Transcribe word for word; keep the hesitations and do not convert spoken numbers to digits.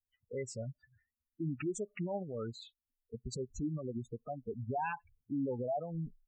esa. Incluso Clone Wars Episode dos no le gustó tanto. Ya lograron